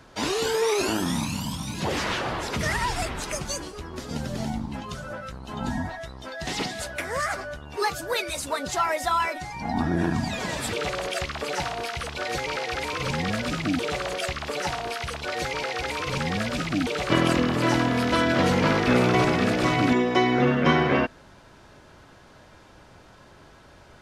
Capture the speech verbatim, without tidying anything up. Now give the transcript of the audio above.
Let's win this one, Charizard!